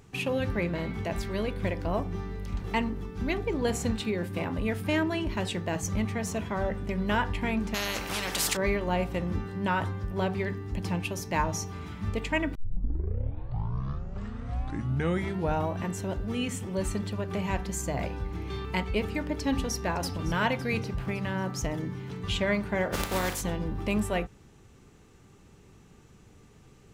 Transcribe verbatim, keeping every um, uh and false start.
agreement that's really critical, and really listen to your family. Your family has your best interests at heart. They're not trying to, you know, destroy your life and not love your potential spouse. They're trying to they know you well, and so at least listen to what they have to say. And if your potential spouse will not agree to prenups and sharing credit reports and things like